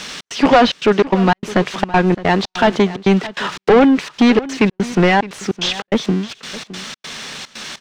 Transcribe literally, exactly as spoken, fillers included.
Jurastudium Mindset-Fragen, Lernstrategien und vieles, vieles mehr zu sprechen.